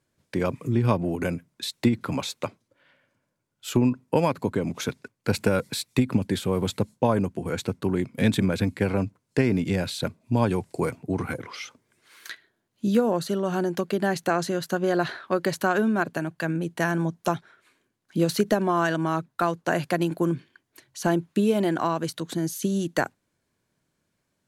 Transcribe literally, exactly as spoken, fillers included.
ja lihavuuden stigmasta. Sun omat kokemukset tästä stigmatisoivasta painopuheesta tuli ensimmäisen kerran teini-iässä maajoukkueurheilussa. Joo, silloinhan en toki näistä asioista vielä oikeastaan ymmärtänytkään mitään, mutta jo sitä maailmaa kautta ehkä niin kuin sain pienen aavistuksen siitä,